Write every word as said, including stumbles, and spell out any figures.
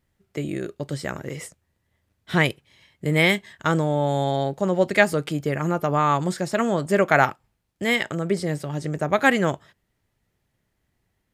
っていうお年玉です。はい。でね、あのー、このポッドキャストを聞いているあなたは、もしかしたらもうゼロからね、あのビジネスを始めたばかりの